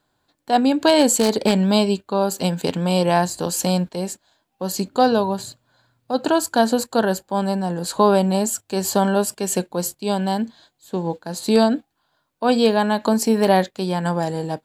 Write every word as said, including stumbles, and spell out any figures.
También puede ser en médicos, enfermeras, docentes o psicólogos. Otros casos corresponden a los jóvenes, que son los que se cuestionan su vocación o llegan a considerar que ya no vale la